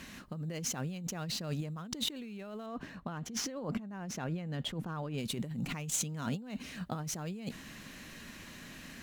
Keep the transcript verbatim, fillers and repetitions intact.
我们的小燕教授也忙着去旅游喽。哇，其实我看到小燕呢出发，我也觉得很开心啊，因为呃，小燕